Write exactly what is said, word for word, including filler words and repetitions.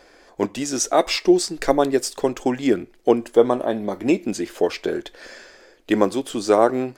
Und dieses Abstoßen kann man jetzt kontrollieren. Und wenn man einen Magneten sich vorstellt, den man sozusagen